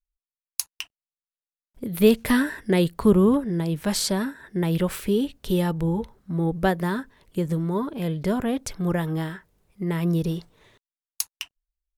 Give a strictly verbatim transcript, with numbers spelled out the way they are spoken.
Thika, Nakuru, Naivasha, Nairobi, Kiambu, Mombasa, Githumo, Eldoret, Murang'a na Nyeri.